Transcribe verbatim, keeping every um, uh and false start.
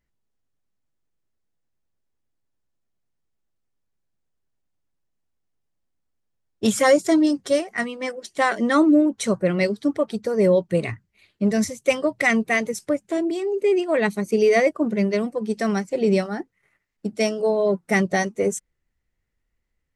Y sabes también que a mí me gusta, no mucho, pero me gusta un poquito de ópera. Entonces tengo cantantes, pues también te digo, la facilidad de comprender un poquito más el idioma y tengo cantantes